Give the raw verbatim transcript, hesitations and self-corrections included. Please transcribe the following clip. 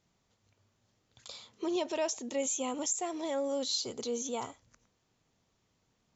мне просто друзья мы самые лучшие друзья